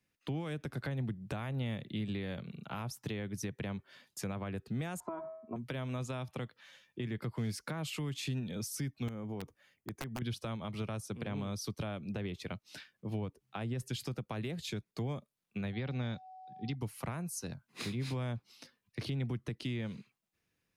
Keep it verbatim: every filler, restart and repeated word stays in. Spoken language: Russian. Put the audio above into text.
то это какая-нибудь Дания или Австрия, где прям тебе навалят мясо прям на завтрак, или какую-нибудь кашу очень сытную, вот, и ты будешь там обжираться прямо mm-hmm. с утра до вечера, вот. А если что-то полегче, то, наверное, либо Франция, либо какие-нибудь такие